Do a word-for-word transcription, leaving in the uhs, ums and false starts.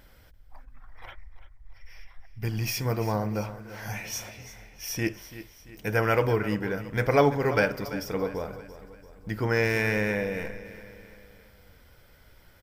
Bellissima domanda. Eh, sì, sì, ed è una roba orribile. Ne parlavo con Roberto di sta roba qua, di come